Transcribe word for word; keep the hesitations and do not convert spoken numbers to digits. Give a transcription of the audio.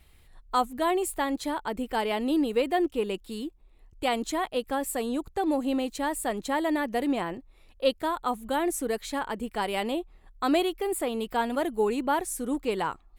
अफगाणिस्तानच्या अधिकाऱ्यांनी निवेदन केले की, त्यांच्या एका संयुक्त मोहिमेच्या संचालनादरम्यान एका अफगाण सुरक्षा अधिकाऱ्याने अमेरिकन सैनिकांवर गोळीबार सुरू केला.